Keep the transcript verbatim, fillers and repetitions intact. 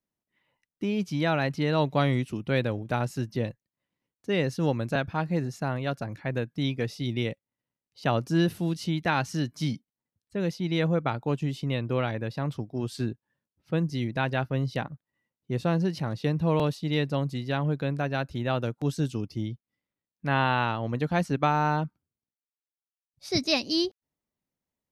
第一集要来揭露关于组队的五大事件，这也是我们在 Podcast 上要展开的第一个系列小资夫妻大事记。这个系列会把过去七年多来的相处故事分集与大家分享，也算是抢先透露系列中即将会跟大家提到的故事主题。那我们就开始吧。事件一，